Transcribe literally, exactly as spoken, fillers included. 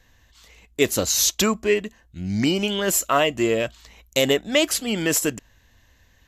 It's a stupid, meaningless idea, and it makes me miss the